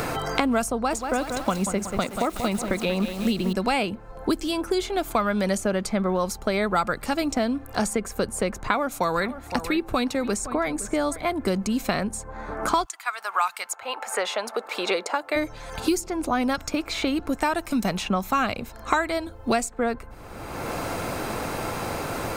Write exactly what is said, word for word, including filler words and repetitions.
and Russell Westbrook, twenty-six point four points per game, leading the way. With the inclusion of former Minnesota Timberwolves player Robert Covington, a six foot six power forward, a three-pointer with scoring skills and good defense, called to cover the Rockets' paint positions with P J Tucker, Houston's lineup takes shape without a conventional five. Harden, Westbrook,